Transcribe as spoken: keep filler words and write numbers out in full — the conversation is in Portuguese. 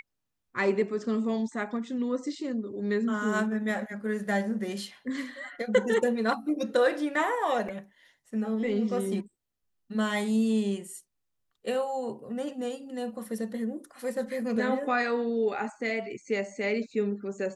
Aí depois, quando vou almoçar, continuo assistindo o mesmo Ah, filme. minha, minha curiosidade não deixa. Eu preciso terminar o filme todinho na hora. Senão não, não Entendi. consigo. Mas eu nem, nem me lembro qual foi sua pergunta. Qual foi sua pergunta Não, mesmo? qual é o, a série, se é série, filme que você